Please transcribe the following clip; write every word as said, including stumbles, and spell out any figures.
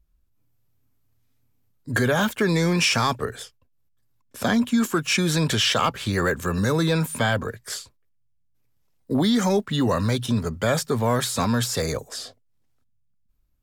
Good afternoon, shoppers. Thank you for choosing to shop here at Vermilion Fabrics. We hope you are making the best of our summer sales.